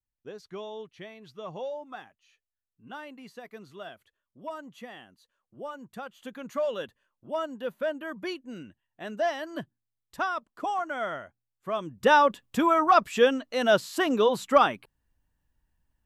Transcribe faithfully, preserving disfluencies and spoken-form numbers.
This goal changed the whole match. ninety seconds left, one chance, one touch to control it, one defender beaten, and then top corner! From doubt to eruption in a single strike.